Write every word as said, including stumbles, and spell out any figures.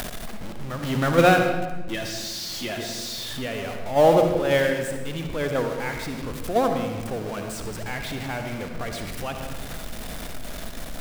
Remember, you remember that? Yes, yes. Yeah, yeah. All the players, any players that were actually performing for once was actually having their price reflect